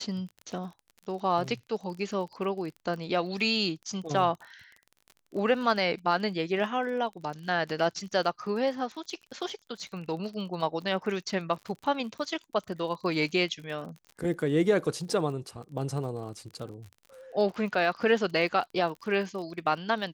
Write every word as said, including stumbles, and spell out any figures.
진짜. 너가 응. 아직도 거기서 그러고 있다니. 야, 우리 어, 진짜 오랜만에 많은 얘기를 하려고 만나야 돼. 나 진짜 나 그 회사 소식, 소식도 지금 너무 궁금하거든. 요 그리고 쟤 막 도파민 터질 것 같아. 너가 그거 얘기해주면. 그러니까 얘기할 거 진짜 많은 차, 많잖아, 나 진짜로. 어, 그러니까 야, 그래서 내가 야, 그래서 우리 만나면